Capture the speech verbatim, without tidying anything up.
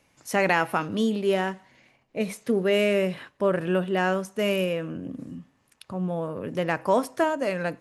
Sagrada Familia, estuve por los lados de mm, como de la costa, de la